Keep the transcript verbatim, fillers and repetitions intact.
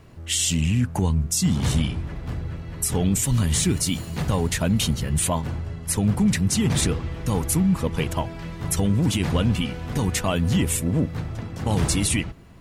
时光记忆，从方案设计到产品研发，从工程建设到综合配套，从物业管理到产业服务，宝洁讯